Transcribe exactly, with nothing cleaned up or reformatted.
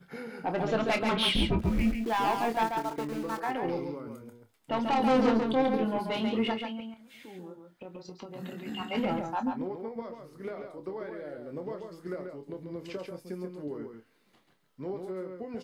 Talvez você não pegue uma chuva oficial, mas dá pra pegar uma garoa. Então talvez outubro, novembro já tenha chuva, pra você poder aproveitar melhor, sabe? Ну вот на ваш взгляд, вот давай реально, на ваш взгляд, вот, ну, в частности на твой. Ну вот помнишь,